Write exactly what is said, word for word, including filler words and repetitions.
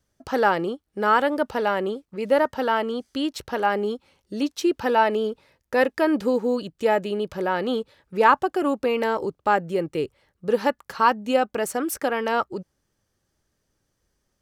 फलानि, नारङ्गफलानि, विदरफलानि, पीच् फलानि, लिची फलानि, कर्कन्धूः इत्यादीनि फलानि व्यापकरूपेण उत्पाद्यन्ते, बृहत् खाद्य प्रसंस्करण उद्योगः अपि अस्ति।